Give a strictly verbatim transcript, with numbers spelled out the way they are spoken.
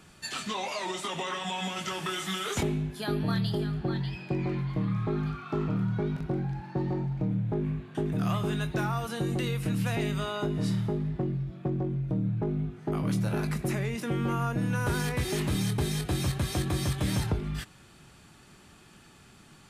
No, I was about to mind your business. Young money, young money. Love in a thousand different flavors. I wish that I could taste them all night.